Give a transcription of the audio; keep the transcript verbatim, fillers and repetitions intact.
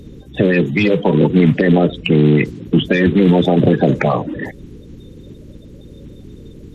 se desvía por los mil temas que ustedes mismos han resaltado.